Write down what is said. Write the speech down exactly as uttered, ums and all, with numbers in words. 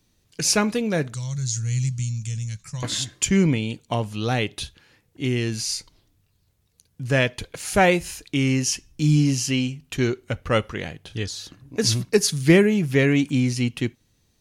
something that God has really been getting across to me of late is that faith is easy to appropriate. Yes. It's mm-hmm. it's very, very easy to